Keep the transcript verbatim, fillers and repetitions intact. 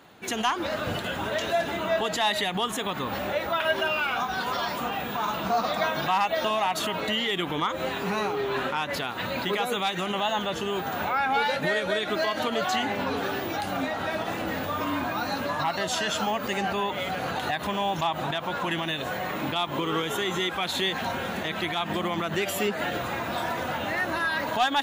দাম পঁচাশি আর বলছে কত? বাহাত্তর আটষট্টি এরকম। আচ্ছা ঠিক আছে ভাই, ধন্যবাদ। আমরা শুধু ঘুরে ঘুরে একটু তথ্য নিচ্ছি। হাটের শেষ মুহূর্তে কিন্তু এখনও ব্যাপক পরিমাণের গাব গরু রয়েছে। এই যে এই পাশে একটি গাব গরু আমরা দেখছি। কয় মাস